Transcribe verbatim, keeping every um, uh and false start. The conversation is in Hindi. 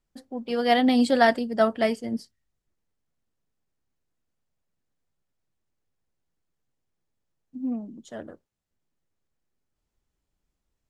स्कूटी वगैरह नहीं चलाती विदाउट लाइसेंस। हम्म, चलो।